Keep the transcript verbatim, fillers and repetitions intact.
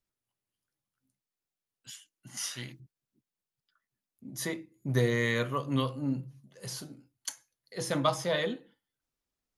Sí, sí, de Ro- no, mm, es, es en base a él,